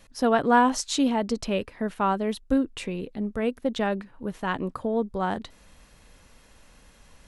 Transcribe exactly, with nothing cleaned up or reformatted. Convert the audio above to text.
So at last she had to take her father's boot tree and break the jug with that in cold blood.